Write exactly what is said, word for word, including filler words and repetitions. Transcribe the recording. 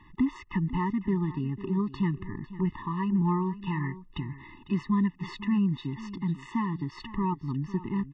This compatibility of ill temper with high moral character is one of the strangest and saddest problems of ethics.